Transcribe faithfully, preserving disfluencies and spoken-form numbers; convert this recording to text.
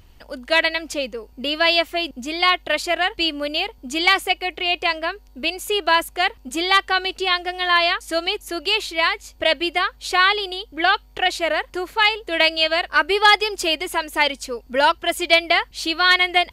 ഉദ്ഘാടനം ചെയ്തു. ഡിവൈഎഫ്ഐ ജില്ലാ ട്രഷറർ പി മുനീർ, ജില്ലാ സെക്രട്ടേറിയറ്റ് അംഗം ബിൻസി ഭാസ്കർ, ജില്ലാ കമ്മിറ്റി അംഗങ്ങളായ സുമിത്, സുകേഷ് രാജ്, പ്രഭിത, ശാലിനി, ബ്ലോക്ക് ട്രഷറർ തുഫൈൽ തുടങ്ങിയവർ അഭിവാദ്യം ചെയ്ത് സംസാരിച്ചു. Block president Sivanandan